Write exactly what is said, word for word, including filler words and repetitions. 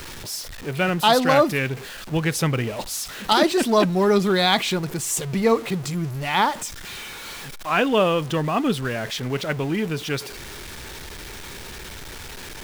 If Venom's distracted, love, we'll get somebody else. I just love Mordo's reaction. Like, the symbiote could do that. I love Dormammu's reaction, which I believe is just...